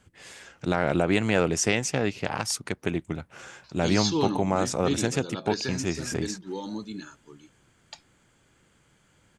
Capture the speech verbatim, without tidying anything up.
La, la vi en mi adolescencia, dije, ah, su qué película. La vi Il un suo poco más nome deriva adolescencia, dalla tipo quince presenza del dieciséis. Duomo di Napoli.